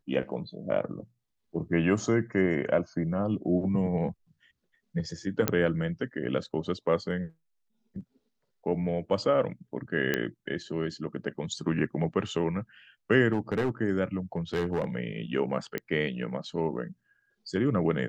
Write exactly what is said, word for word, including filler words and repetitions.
y aconsejarlo. Porque yo sé que al final uno necesita realmente que las cosas pasen como pasaron, porque eso es lo que te construye como persona, pero creo que darle un consejo a mí, yo más pequeño, más joven, sería una buena